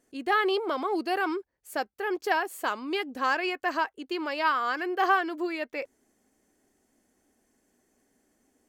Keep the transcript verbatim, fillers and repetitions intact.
इदानीं मम उदरं, सत्रं च सम्यक् धारयतः इति मया आनन्दः अनुभूयते।